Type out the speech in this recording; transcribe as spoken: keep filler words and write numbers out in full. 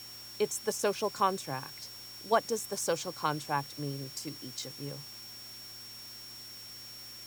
It's the social contract. What does the social contract mean to each of you?